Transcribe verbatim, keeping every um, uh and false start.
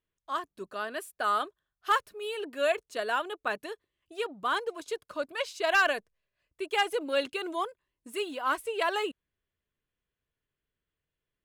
اتھ دکانس تام ہتھَ میل گٲڑۍ چلاونہٕ پتہٕ یہ بنٛد وٕچھتھ کھوٚت مےٚ شرارت تکیاز مٲلکن ووٚن ز یہ آسہ یلے۔